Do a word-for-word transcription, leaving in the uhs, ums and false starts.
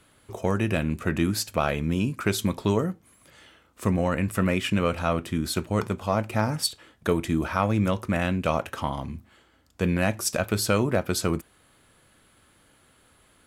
Recorded and produced by me, Chris McClure. For more information about how to support the podcast, go to howie milkman dot com. The next episode, episode